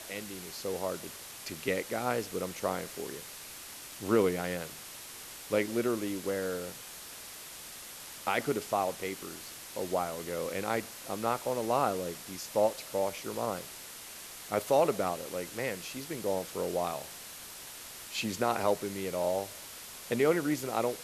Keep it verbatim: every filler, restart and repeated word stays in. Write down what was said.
ending is so hard to, to get, guys, but I'm trying for you. Really, I am. Like, literally where I could have filed papers a while ago, and I, I'm not going to lie, like, these thoughts cross your mind. I thought about it, like, man, she's been gone for a while. She's not helping me at all. And the only reason I don't